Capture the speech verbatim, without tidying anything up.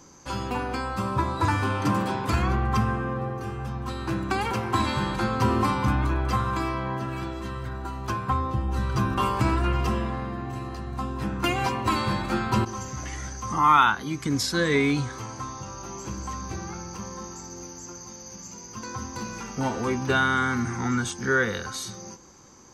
Alright, you can see what we've done on this dress.